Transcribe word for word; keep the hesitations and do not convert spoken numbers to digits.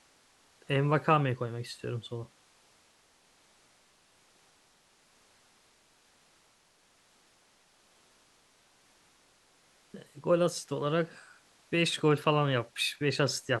Envakame'yi koymak istiyorum sola. Gol asist olarak beş gol falan yapmış. beş asist yapmış.